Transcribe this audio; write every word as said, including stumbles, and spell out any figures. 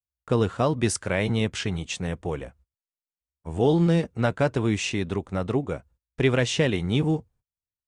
колыхал бескрайнее пшеничное поле. Волны, накатывающие друг на друга, превращали Ниву